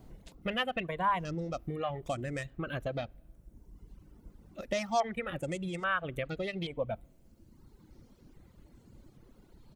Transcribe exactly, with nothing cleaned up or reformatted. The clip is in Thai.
มันน่าจะเป็นไปได้นะมึงแบบมึงลองก่อนได้ไหมมันอาจจะแบบได้ห้องที่มันอาจจะไม่ดีมากอะไรเงี้ยมันก็ยังดีกว่าแบบ